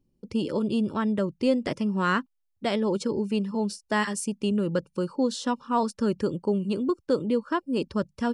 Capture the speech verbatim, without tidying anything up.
thị all-in-one đầu tiên tại Thanh Hóa, đại lộ châu Âu Vinhome Star City nổi bật với khu shop house thời thượng cùng những bức tượng điêu khắc nghệ thuật theo